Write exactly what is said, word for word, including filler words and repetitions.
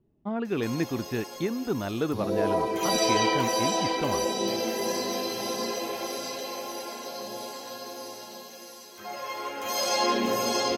ആളുകൾ എന്നെക്കുറിച്ച് എന്ത് നല്ലത് പറഞ്ഞാലും അത് കേൾക്കാൻ എനിക്കിഷ്ടമാണ്.